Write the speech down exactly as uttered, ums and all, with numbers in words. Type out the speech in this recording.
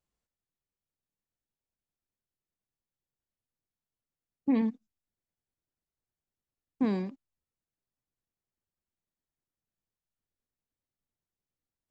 हम्म। हम्म।